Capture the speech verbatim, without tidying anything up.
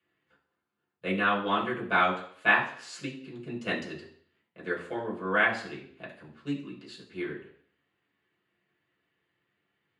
They now wandered about, fat, sleek, and contented, and their former voracity had completely disappeared.